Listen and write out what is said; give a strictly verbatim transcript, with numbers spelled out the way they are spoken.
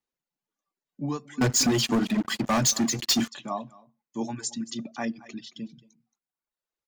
Urplötzlich wurde dem Privatdetektiv klar, worum es dem Dieb eigentlich ging.